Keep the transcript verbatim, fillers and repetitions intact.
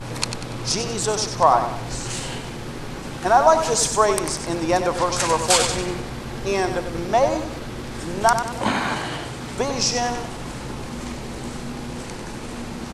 Jesus Christ. And I like this phrase in the end of verse number fourteen. And make not vision